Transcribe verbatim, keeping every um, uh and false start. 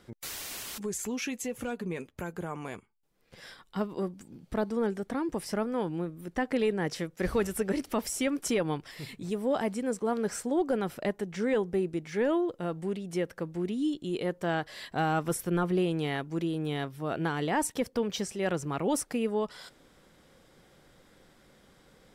Вы слушаете фрагмент программы. А про Дональда Трампа все равно мы так или иначе приходится говорить по всем темам. Его один из главных слоганов — это «Drill, baby, drill», «Бури, детка, бури», и это восстановление бурения в, на Аляске, в том числе, разморозка его.